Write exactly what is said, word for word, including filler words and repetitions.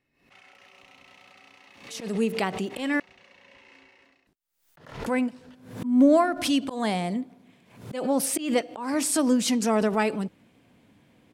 Make sure that we've got the inner, bring more people in that will see that our solutions are the right ones.